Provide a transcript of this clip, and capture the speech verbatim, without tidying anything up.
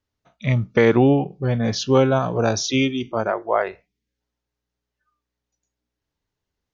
en Perú, Venezuela, Brasil y Paraguay.